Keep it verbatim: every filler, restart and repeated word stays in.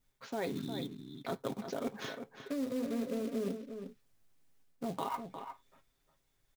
臭いなって思っちゃう。うんうんうんうんうん。なんか、なんか